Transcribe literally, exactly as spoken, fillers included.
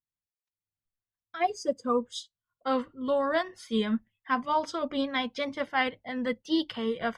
Isotopes of lawrencium have also been identified in the decay of